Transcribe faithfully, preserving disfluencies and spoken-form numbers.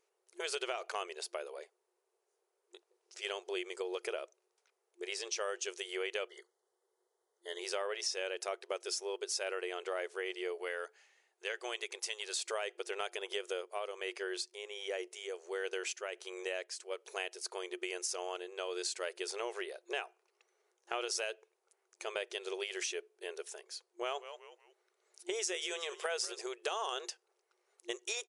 who's a devout communist, by the way. If you don't believe me, go look it up. But he's in charge of the U A W. And he's already said, I talked about this a little bit Saturday on Drive Radio, where they're going to continue to strike, but they're not going to give the automakers any idea of where they're striking next, what plant it's going to be, and so on. And no, this strike isn't over yet. Now, how does that come back into the leadership end of things? Well, he's a union president who donned an E